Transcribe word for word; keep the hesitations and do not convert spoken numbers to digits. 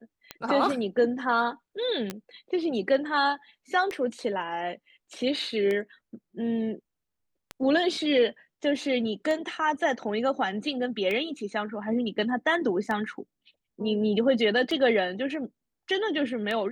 就是你跟他，嗯，就是你跟他相处起来，其实，嗯，无论是就是你跟他在同一个环境跟别人一起相处，还是你跟他单独相处，你你就会觉得这个人就是真的就是没有